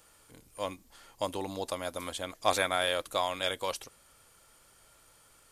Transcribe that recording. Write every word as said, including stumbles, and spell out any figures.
on, on tullut muutamia tämmöisiä asianajia, jotka on erikoistunut